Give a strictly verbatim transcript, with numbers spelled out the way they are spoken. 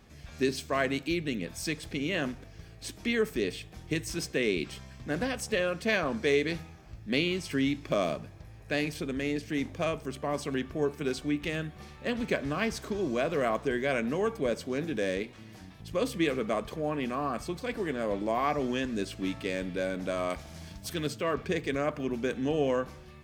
This Friday evening at six p.m., Spearfish hits the stage. Now that's downtown, baby. Main Street Pub. Thanks to the Main Street Pub for sponsoring the report for this weekend. And we got nice, cool weather out there. We got a northwest wind today. It's supposed to be up to about twenty knots. Looks like we're going to have a lot of wind this weekend. And uh, it's going to start picking up a little bit more